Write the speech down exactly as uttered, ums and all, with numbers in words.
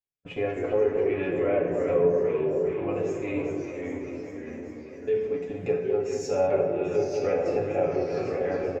She has color-coded red, so we want to see if we can get this, uh, this red tint out of her hair.